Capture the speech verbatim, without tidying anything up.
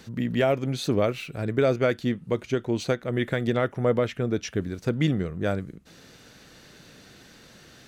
Bir yardımcısı var. Hani biraz belki bakacak olsak Amerikan Genelkurmay Başkanı da çıkabilir. Tabii bilmiyorum. Yani